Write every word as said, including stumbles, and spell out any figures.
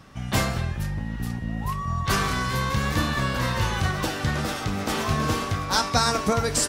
I find a perfect